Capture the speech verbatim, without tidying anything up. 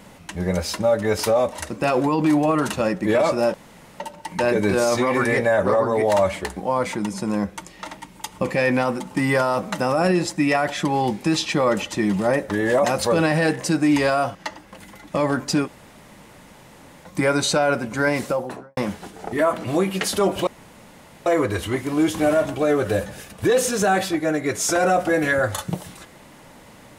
You're gonna snug this up. But that will be watertight because yep. of that that uh, rubber in that rubber, rubber washer. Washer that's in there. Okay, now the, the uh, now that is the actual discharge tube, right? Yeah. That's going to head to the uh, over to the other side of the drain, double drain. Yeah, and we can still play, play with this. We can loosen that up and play with that. This is actually going to get set up in here